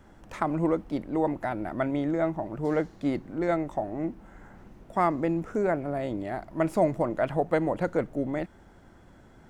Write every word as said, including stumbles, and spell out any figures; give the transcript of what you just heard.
ทำธุรกิจร่วมกันอ่ะมันมีเรื่องของธุรกิจเรื่องของความเป็นเพื่อนอะไรอย่างเงี้ยมันส่งผลกระทบไปหมดถ้าเกิดกูไม่